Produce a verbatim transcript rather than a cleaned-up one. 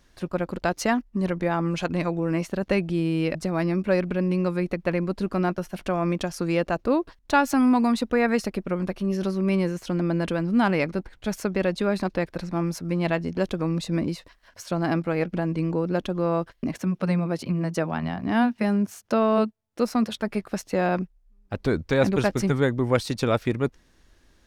tylko rekrutacja. Nie robiłam żadnej ogólnej strategii, działania employer brandingowe i tak dalej, bo tylko na to starczało mi czasu i etatu. Czasem mogą się pojawiać takie problemy, takie niezrozumienie ze strony managementu, no ale jak dotychczas sobie radziłaś, no to jak teraz mamy sobie nie radzić? Dlaczego musimy iść w stronę employer brandingu? Dlaczego nie chcemy podejmować inne działania, nie? Więc to, to są też takie kwestie A to, to ja z edukacji. Perspektywy jakby właściciela firmy